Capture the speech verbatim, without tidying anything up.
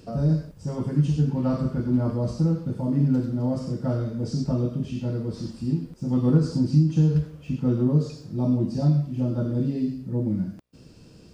Să vă felicit încă o dată pe dumneavoastră, pe familiile dumneavoastră care vă sunt alături și care vă susțin. Să vă doresc un sincer și călduros la mulți ani Jandarmeriei Române.